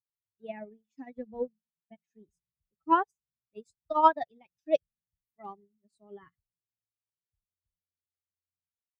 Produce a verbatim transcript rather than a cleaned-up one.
they are rechargeable batteries because they store the electric from the solar.